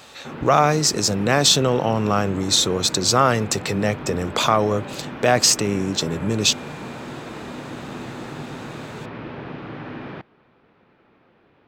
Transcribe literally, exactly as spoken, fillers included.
Rise is a national online resource designed to connect and empower backstage and administration.